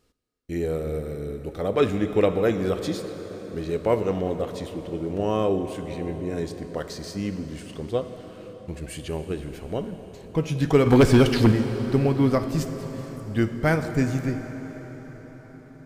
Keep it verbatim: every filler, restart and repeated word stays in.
Et euh, donc à la base, je voulais collaborer avec des artistes, mais je n'avais pas vraiment d'artistes autour de moi, ou ceux que j'aimais bien, et c'était pas accessible, ou des choses comme ça. Donc je me suis dit, en vrai, je vais le faire moi-même. Quand tu dis collaborer, c'est-à-dire que tu voulais demander aux artistes de peindre tes idées?